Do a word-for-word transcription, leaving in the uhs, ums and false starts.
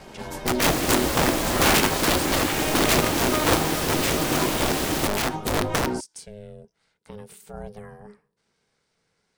To kind of further